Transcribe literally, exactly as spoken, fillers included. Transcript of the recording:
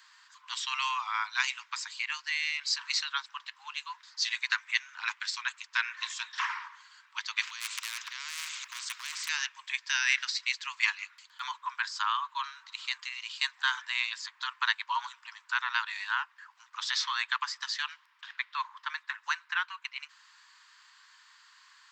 no solo a las y los pasajeros del servicio de transporte público, sino que también a las personas que están en su entorno, puesto que puede generar graves consecuencias desde el punto de vista de los siniestros viales. Hemos conversado con dirigentes y dirigentes del sector para que podamos implementar a la brevedad un proceso de capacitación respecto justamente al buen trato que tienen